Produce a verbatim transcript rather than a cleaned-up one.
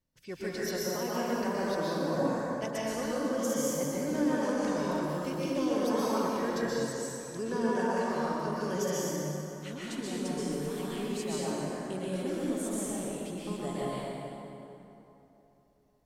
If your purchase is five hundred dollars or more, that's code list at Luna dot com. fifty dollars off your purchase. Luna dot com, code list. How would you like to define yourself in a criminal society, people that